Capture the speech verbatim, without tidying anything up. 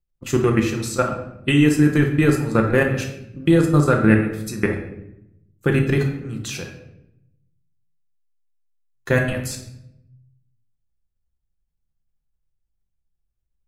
чудовищем сам, и если ты в бездну заглянешь, бездна заглянет в тебя. Фридрих Ницше. Конец.